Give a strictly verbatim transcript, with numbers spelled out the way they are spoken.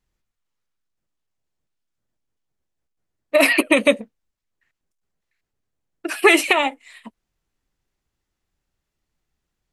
ไม่ใช่